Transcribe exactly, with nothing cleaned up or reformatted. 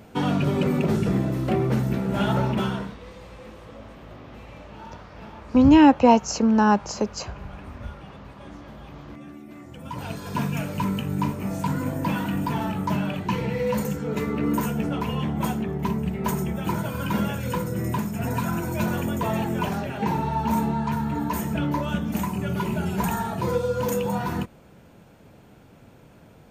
Меня опять семнадцать.